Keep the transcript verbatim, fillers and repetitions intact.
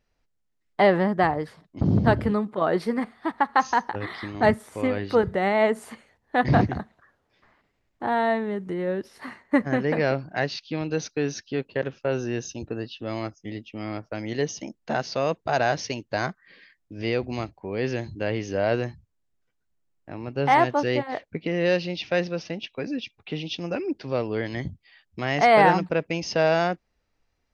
É verdade. Só que não pode, né? Só que não Mas se pode. pudesse. Ai, meu Deus. Ah, legal. Acho que uma das coisas que eu quero fazer, assim, quando eu tiver uma filha, tiver uma família, é sentar, só parar, sentar, ver alguma coisa, dar risada. É uma das É metas porque. aí. Porque a gente faz bastante coisa, tipo, que a gente não dá muito valor, né? Mas parando É. pra pensar,